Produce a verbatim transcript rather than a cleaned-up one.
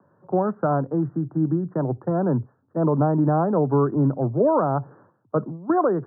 Of course, on A C T V Channel ten and Channel ninety-nine over in Aurora. But really